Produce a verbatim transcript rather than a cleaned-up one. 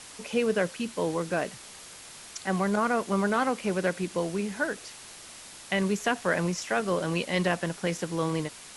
okay with our people, we're good. And we're not, when we're not okay with our people, we hurt and we suffer and we struggle and we end up in a place of loneliness.